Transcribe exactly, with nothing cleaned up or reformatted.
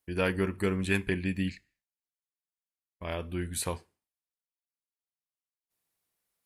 Bir daha görüp görmeyeceğin belli değil. Bayağı duygusal.